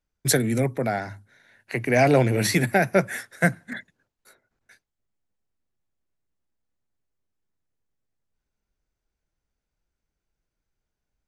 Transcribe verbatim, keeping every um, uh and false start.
Un servidor para recrear la universidad.